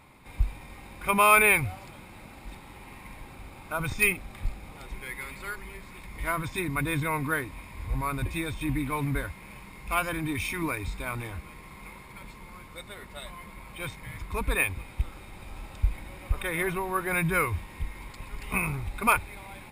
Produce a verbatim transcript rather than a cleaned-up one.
Come on in. Have a seat. How's your day going, sir? Have a seat. My day's going great. I'm on the T S G B Golden Bear. Tie that into your shoelace down there. Clip it or tie it? Just clip it in. Okay, here's what we're going to do. Come on.